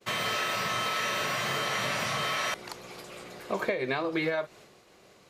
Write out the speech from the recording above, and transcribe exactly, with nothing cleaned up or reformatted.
Okay, now that we have